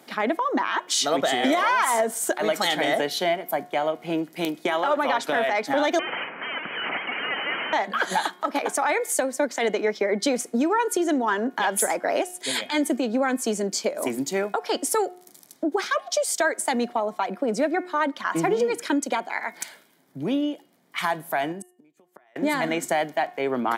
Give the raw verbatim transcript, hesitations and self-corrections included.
kind of all match. A little bit. Yes. I we like the transition. It. It's like yellow, pink, pink, yellow. Oh my gosh, good. Perfect. Yeah. We're like a Okay, so I am so, so excited that you're here. Juice, you were on season one yes. of Drag Race, yeah, yeah. and Cynthia, you were on season two. Season two. Okay, so how did you start Semi-Qualified Queens? You have your podcast. Mm-hmm. How did you guys come together? We had friends, mutual friends, yeah. and they said that they remind